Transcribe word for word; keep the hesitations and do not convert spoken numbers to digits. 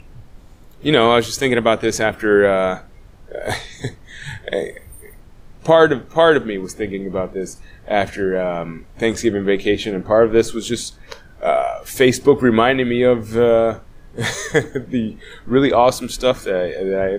you know, I was just thinking about this after. Uh, part of part of me was thinking about this after um, Thanksgiving vacation, and part of this was just uh, Facebook reminding me of uh, the really awesome stuff that I, that I